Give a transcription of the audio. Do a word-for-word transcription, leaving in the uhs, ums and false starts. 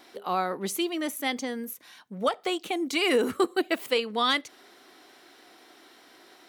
are receiving this sentence, what they can do if they want